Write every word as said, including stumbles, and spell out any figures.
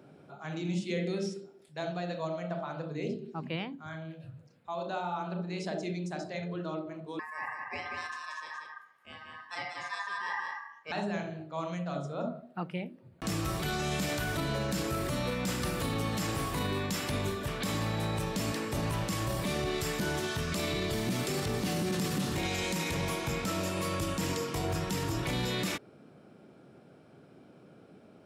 and initiatives done by the government of Andhra Pradesh. Okay. And how the Andhra Pradesh achieving sustainable development goals. As and government also. Okay.